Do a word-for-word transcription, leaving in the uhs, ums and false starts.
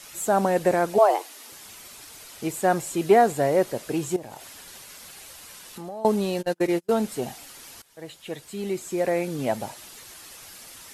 самое дорогое, и сам себя за это презирал. Молнии на горизонте расчертили серое небо.